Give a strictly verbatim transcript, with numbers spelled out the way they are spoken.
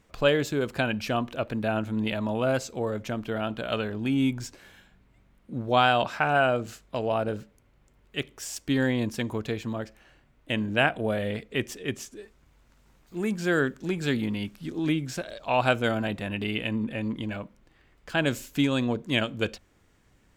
players who have kind of jumped up and down from the M L S or have jumped around to other leagues, while have a lot of experience in quotation marks in that way, it's it's leagues are leagues are unique. Leagues all have their own identity, and and you know, kind of feeling what you know the